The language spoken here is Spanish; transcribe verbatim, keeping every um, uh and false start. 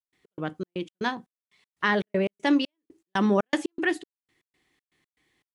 el vato no había hecho nada. Al revés también, la morra siempre estuvo